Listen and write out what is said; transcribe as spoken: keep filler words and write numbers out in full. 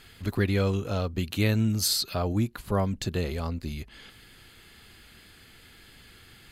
Vic Radio uh, begins a week from today on the